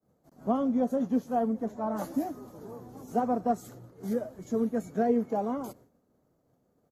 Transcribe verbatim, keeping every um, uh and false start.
Bang yos just drive unkes karan zabardast shu unkes drive chalan